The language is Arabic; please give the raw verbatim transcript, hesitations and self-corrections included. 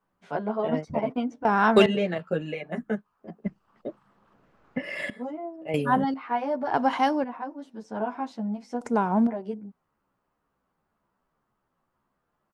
فاللي هو مش آآ هينفع أعمل كُلّنا، كُلّنا. أيوه. وعلى الحياة بقى باحاول أحوّش بصراحة عشان نِفْسي أطلع عُمرة جدًا.